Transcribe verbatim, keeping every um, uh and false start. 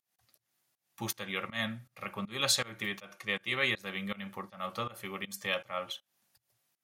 Posteriorment, reconduí la seva activitat creativa i esdevingué un important autor de figurins teatrals.